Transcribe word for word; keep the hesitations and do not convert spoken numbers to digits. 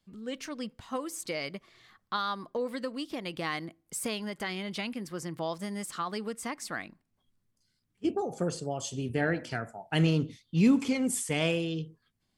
literally posted um, over the weekend again, saying that Diana Jenkins was involved in this Hollywood sex ring. People, first of all, should be very careful. I mean, you can say